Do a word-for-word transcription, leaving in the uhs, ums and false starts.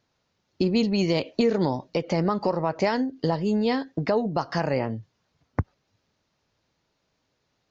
Ibilbide irmo eta emankor batean, lagina gau bakarrean.